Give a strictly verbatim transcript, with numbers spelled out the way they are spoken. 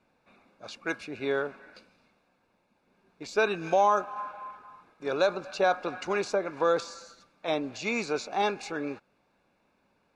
a scripture here. He said in Mark, the eleventh chapter, the twenty-second verse, and Jesus answering